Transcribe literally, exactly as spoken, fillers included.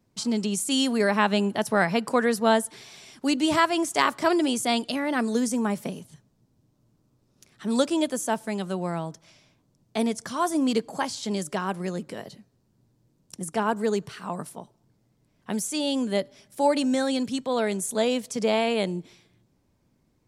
Washington, D C, we were having, that's where our headquarters was. We'd be having staff come to me saying, Erin, I'm losing my faith. I'm looking at the suffering of the world, and it's causing me to question, is God really good? Is God really powerful? I'm seeing that forty million people are enslaved today, and